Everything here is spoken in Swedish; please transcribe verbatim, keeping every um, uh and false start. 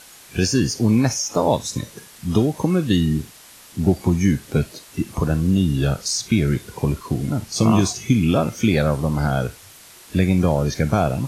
Precis, och nästa avsnitt, då kommer vi gå på djupet på den nya Spirit-kollektionen som ja. just hyllar flera av de här legendariska bärarna.